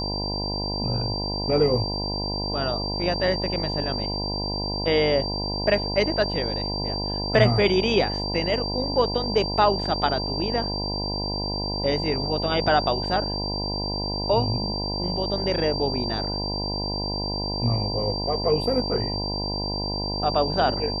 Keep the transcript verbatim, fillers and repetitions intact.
Dale, dale vos. Bueno, fíjate este que me salió a mí. Eh, pref- este está chévere. Mira, Ajá. ¿preferirías tener un botón de pausa para tu vida? Es decir, un botón ahí para pausar o Ujú. un botón de rebobinar. No, para pausar está bien. Para pausar. Porque